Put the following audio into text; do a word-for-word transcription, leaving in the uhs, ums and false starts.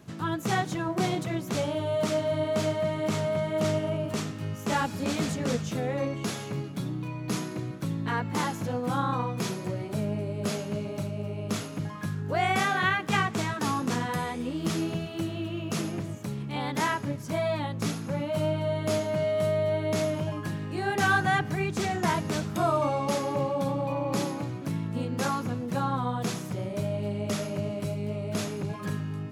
On such a winter's day, stopped into a church I passed along the way. Well, I got down on my knees and I pretend to pray. You know that preacher like the cold, he knows I'm gonna stay.